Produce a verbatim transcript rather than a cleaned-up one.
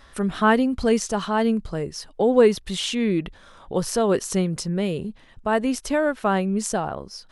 From hiding place to hiding place, always pursued, or so it seemed to me, by these terrifying missiles.